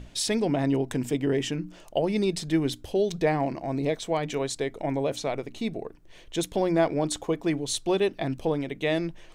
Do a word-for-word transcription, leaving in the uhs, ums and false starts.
Single manual configuration, all you need to do is pull down on the X Y joystick on the left side of the keyboard. Just pulling that once quickly will split it, and pulling it again